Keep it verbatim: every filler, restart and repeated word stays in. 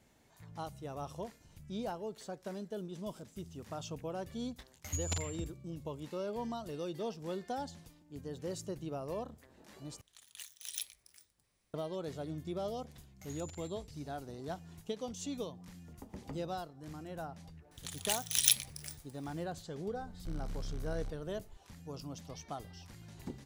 hacia abajo y hago exactamente el mismo ejercicio. Paso por aquí, dejo ir un poquito de goma, le doy dos vueltas y desde este tibador, en este tibadores hay un tibador que yo puedo tirar de ella. ¿Qué consigo? Llevar de manera eficaz y de manera segura, sin la posibilidad de perder pues nuestros palos.